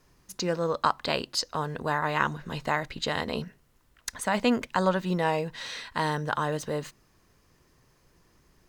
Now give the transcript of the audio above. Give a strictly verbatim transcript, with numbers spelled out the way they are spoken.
do a little update on where I am with my therapy journey. So I think a lot of you know um, that I was with